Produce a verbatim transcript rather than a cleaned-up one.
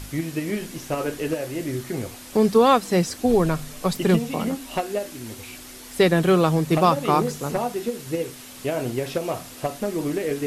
yüzde yüz isabet eder diye bir hüküm yok. Hon tog av sig skorna och strumporna. Sedan rullade hon tillbaka axlarna. Sadece zevk, yani yaşama, tatma yoluyla elde